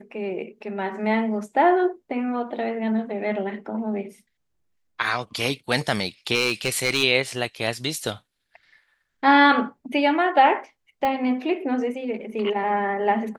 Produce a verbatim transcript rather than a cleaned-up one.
que, que más me han gustado. Tengo otra vez ganas de verla, ¿cómo ves? Ah, ok, cuéntame, ¿qué, qué serie es la que has visto? Ah, se llama Dark, está en Netflix, no sé si, si la, la has